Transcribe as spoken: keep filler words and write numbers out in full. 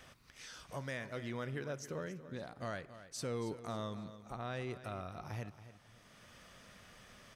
Oh man, okay, you want to hear that story? Yeah. All right. So um, I uh, I had